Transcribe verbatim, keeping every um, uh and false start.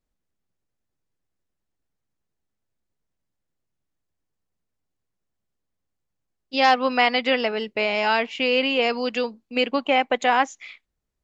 यार वो manager level पे है यार, शेर ही है वो, जो मेरे को क्या है, पचास